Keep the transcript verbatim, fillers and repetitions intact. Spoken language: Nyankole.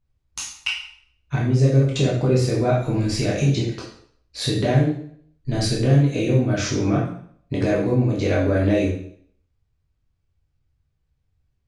Amaizi agakukira kukoresibwa omu nsi ya Egypt, Sudan na Sudan ey'omu Mashuuma nigaruga omu mugyera gwa Nile.